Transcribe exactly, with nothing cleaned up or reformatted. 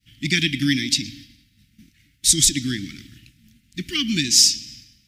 You got a degree in I T, associate degree or whatever. The problem is,